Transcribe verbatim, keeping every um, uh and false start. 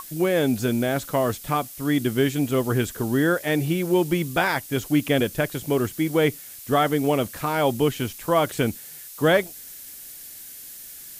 wins in NASCAR's top three divisions over his career, and he will be back this weekend at Texas Motor Speedway driving one of Kyle Busch's trucks. And Greg,